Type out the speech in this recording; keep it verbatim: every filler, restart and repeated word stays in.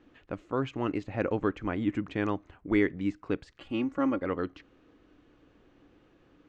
The first one is to head over to my YouTube channel where these clips came from. I've got over